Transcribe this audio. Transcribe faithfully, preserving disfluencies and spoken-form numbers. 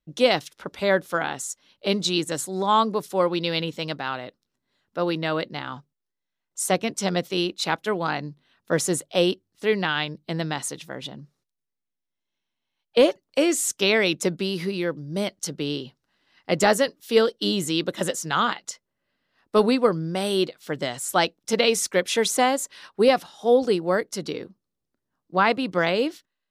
gift prepared for us in Jesus long before we knew anything about it, but we know it now. Second Timothy chapter one, verses eight through nine in the Message version. It is scary to be who you're meant to be. It doesn't feel easy because it's not. But we were made for this. Like today's scripture says, we have holy work to do. Why be brave?